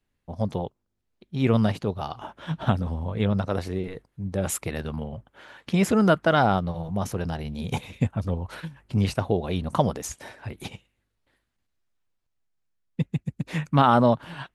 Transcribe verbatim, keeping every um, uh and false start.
本当、いろんな人が、あの、いろんな形で出すけれども、気にするんだったら、あの、まあ、それなりにあの、気にした方がいいのかもです。はい。まあ、あの、